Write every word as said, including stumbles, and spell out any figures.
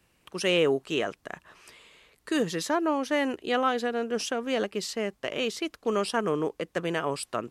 kun se E U kieltää. Kyllä se sanoo sen, ja lainsäädännössä on vieläkin se, että ei sit kun on sanonut, että minä ostan